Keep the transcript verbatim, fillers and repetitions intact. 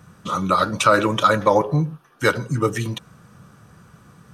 Anlagenteile und Einbauten werden überwiegend